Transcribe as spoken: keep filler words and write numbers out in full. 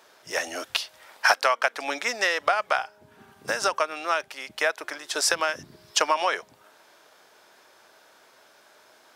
ya nyuki. Hata wakati mwingine baba, naweza ukanunua kiatu kilichosema choma moyo.